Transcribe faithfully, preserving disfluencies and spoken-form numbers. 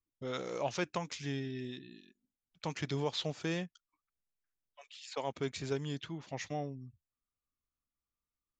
Euh, en fait, tant que les tant que les devoirs sont faits, tant qu'il sort un peu avec ses amis et tout, franchement,